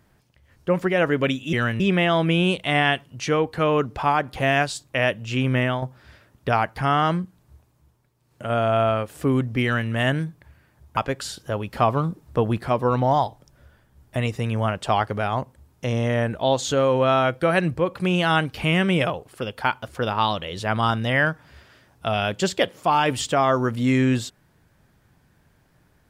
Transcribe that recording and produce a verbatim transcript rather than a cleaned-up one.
Don't forget, everybody, email me at joecodepodcast at gmail dot com. Uh, food, beer, and men. Topics that we cover, but we cover them all. Anything you want to talk about. And also, uh, go ahead and book me on Cameo for the co- for the holidays. I'm on there. Uh, just get five-star reviews.